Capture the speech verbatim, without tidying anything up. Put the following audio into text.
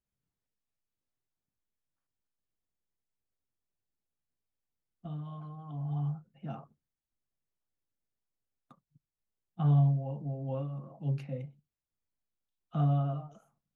啊呀，啊，我我我 OK，呃。